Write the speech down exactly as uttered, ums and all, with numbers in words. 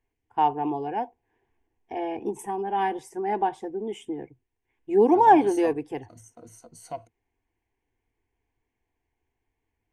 kavram olarak e, insanları ayrıştırmaya başladığını düşünüyorum. Yorum Biraz ayrılıyor sap, bir kere. Sap, sap,